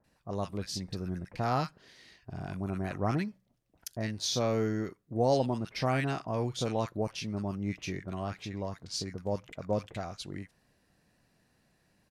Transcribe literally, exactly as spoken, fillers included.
I love listening to them in the car uh, when I'm out running. And so while I'm on the trainer, I also like watching them on YouTube, and I actually like to see the vod- vodcasts where you